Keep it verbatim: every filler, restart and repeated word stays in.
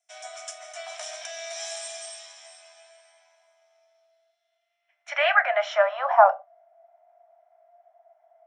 Today we're going to show you how